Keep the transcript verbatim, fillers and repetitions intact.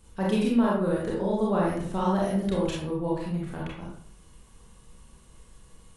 I give you my word that all the way the father and the daughter were walking in front of her.